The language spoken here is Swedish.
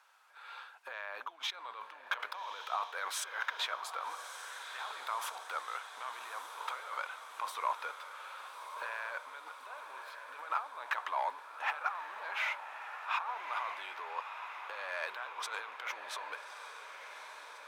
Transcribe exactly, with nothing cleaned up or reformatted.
eh, godkännande av domkapitalet att en söka tjänsten. Det hade inte han fått ännu, men han ville ändå ta över pastoratet. Eh, men däremot, det var en annan kaplan, herr Anders. Han hade ju då, eh, det här är också en person som